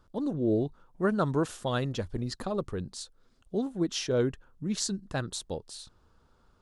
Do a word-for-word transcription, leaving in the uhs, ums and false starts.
On the wall were a number of fine Japanese colour prints, all of which showed recent damp spots.